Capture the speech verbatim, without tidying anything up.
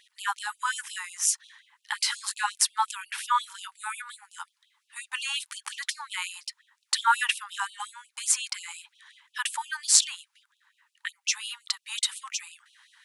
Now there were those, and Hildegard's mother and father were among them, who believed that the little maid, tired from her long, busy day, had fallen asleep and dreamed a beautiful dream.